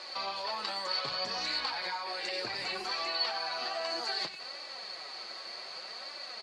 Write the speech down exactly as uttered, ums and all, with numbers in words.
On the road, I got what they waiting for.